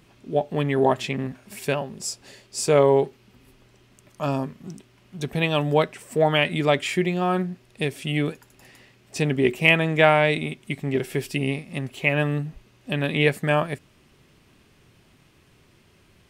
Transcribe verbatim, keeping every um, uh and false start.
when you're watching films. So um, depending on what format you like shooting on, if you tend to be a Canon guy, you can get a fifty in Canon and an E F mount. If